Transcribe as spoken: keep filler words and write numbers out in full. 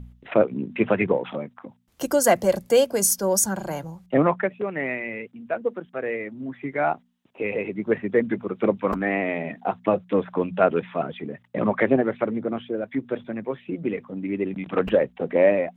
fa- più faticoso, ecco. Che cos'è per te questo Sanremo? È un'occasione intanto per fare musica, che di questi tempi purtroppo non è affatto scontato e facile. È un'occasione per farmi conoscere da più persone possibile e condividere il mio progetto, che è